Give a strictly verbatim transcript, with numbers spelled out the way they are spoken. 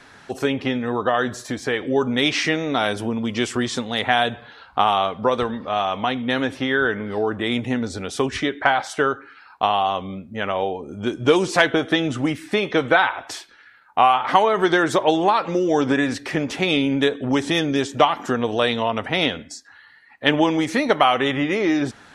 think in regards to, say, ordination, as when we just recently had uh, Brother uh, Mike Nemeth here, and we ordained him as an associate pastor. Um, you know, th- those type of things, we think of that. Uh, however, there's a lot more that is contained within this doctrine of laying on of hands. And when we think about it, it is